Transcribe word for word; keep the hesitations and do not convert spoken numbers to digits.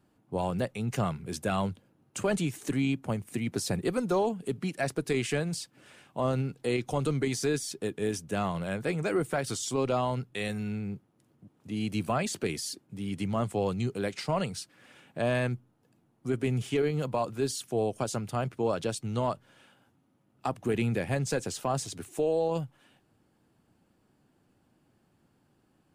while net income is down twenty-three point three percent. Even though it beat expectations, on a quantum basis, it is down. And I think that reflects a slowdown in the device space, the demand for new electronics. And we've been hearing about this for quite some time. People are just not upgrading their handsets as fast as before.